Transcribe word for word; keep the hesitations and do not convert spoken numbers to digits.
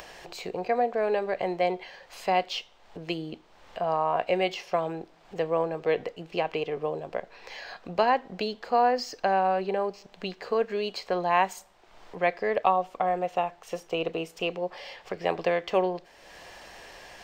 to increment row number and then fetch the uh, image from the row number, the, the updated row number. But because uh, you know, we could reach the last record of our M S Access database table, for example, there are total